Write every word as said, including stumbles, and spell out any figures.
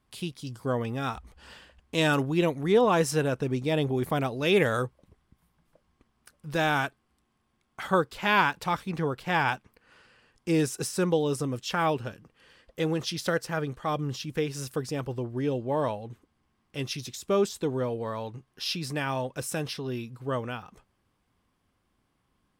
Kiki growing up. And we don't realize it at the beginning, but we find out later that her cat, talking to her cat, is a symbolism of childhood. And when she starts having problems, she faces, for example, the real world, and she's exposed to the real world, she's now essentially grown up.